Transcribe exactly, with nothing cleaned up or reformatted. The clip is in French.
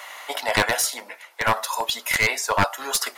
n'est réversible et l'entropie créée sera toujours strictement